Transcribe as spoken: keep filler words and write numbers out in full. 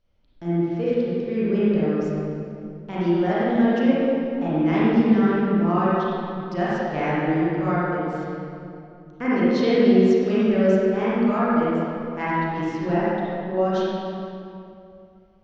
and fifty-three windows, and eleven hundred ninety-nine large dust-gathering carpets. And the chimneys, windows, and carpets have to be swept, washed,